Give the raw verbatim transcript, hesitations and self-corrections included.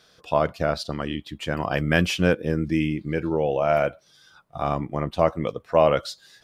podcast on my YouTube channel. I mention it in the mid-roll ad um, when I'm talking about the products.